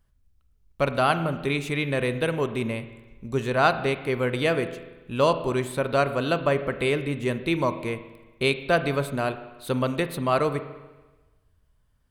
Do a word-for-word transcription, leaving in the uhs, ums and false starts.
ਪ੍ਰਧਾਨ ਮੰਤਰੀ ਸ਼੍ਰੀ ਨਰੇਂਦਰ ਮੋਦੀ ਨੇ ਗੁਜਰਾਤ ਦੇ ਕੇਵਡੀਆ ਵਿੱਚ ਲੌਹ ਪੁਰਸ਼ ਸਰਦਾਰ ਵੱਲਭ ਭਾਈ ਪਟੇਲ ਦੀ ਜਯੰਤੀ ਮੌਕੇ ਏਕਤਾ ਦਿਵਸ ਨਾਲ ਸਬੰਧਿਤ ਸਮਾਰੋਹ ਵਿੱਚ